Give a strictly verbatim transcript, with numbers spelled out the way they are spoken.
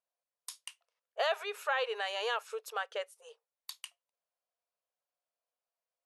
Every Friday na yam fruit market day.